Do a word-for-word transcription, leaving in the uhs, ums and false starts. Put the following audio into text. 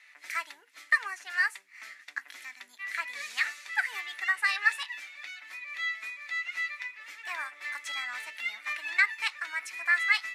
かりんと申します。お気軽にかりんやとお呼びくださいませ。ではこちらのお席におかけになってお待ちください。